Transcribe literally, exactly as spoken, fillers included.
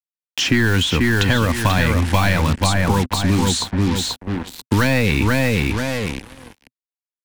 Cheers of Cheers terrifying of violence, violence broke loose. loose. Ray, Ray, Ray.